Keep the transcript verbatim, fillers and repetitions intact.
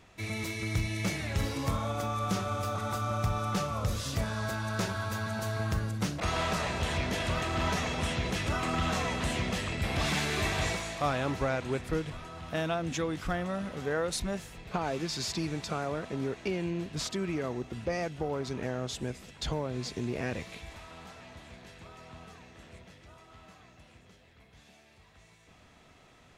Hi, I'm Brad Whitford. And I'm Joey Kramer of Aerosmith. Hi, this is Steven Tyler, and you're in the studio with the bad boys in Aerosmith, Toys in the Attic.